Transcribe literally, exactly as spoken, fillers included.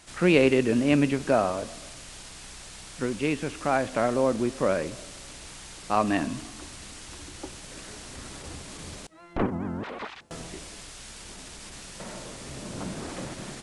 created in the image of God. Through Jesus Christ our Lord we pray. Amen.